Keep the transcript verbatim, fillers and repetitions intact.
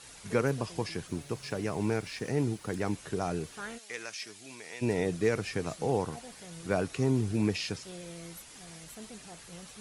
התגרה בחושך, מתוך שהיה אומר שאין הוא קיים כלל, אלא שהוא מעין העדר של האור, ועל כן הוא משס...